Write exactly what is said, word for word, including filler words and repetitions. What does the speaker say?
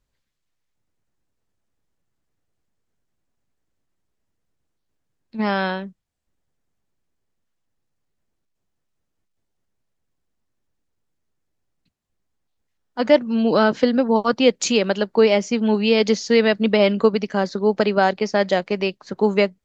हाँ। अगर मु- अ, फिल्म बहुत ही अच्छी है, मतलब कोई ऐसी मूवी है जिससे मैं अपनी बहन को भी दिखा सकूं, परिवार के साथ जाके देख सकूं, व्यक्ति